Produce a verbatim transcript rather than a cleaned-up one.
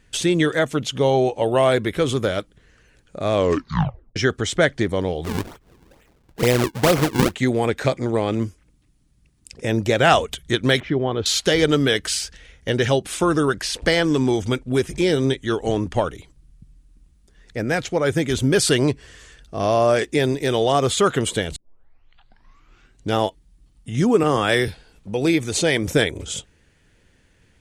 seen your efforts go awry because of that. Uh, is your perspective on all of it. And it doesn't make you want to cut and run and get out. It makes you want to stay in the mix and to help further expand the movement within your own party. And that's what I think is missing uh, in, in a lot of circumstances. Now, you and I believe the same things.